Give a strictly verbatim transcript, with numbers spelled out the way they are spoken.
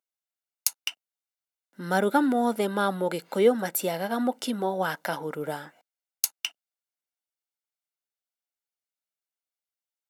Maruga mothe ma Mũgĩkũyũ matiagaga mũkimo wa kahũrũra.